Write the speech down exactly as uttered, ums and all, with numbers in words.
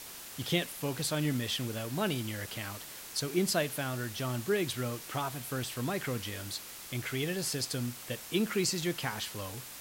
You can't focus on your mission without money in your account, so Insight founder John Briggs wrote Profit First for Micro Gyms and created a system that increases your cash flow,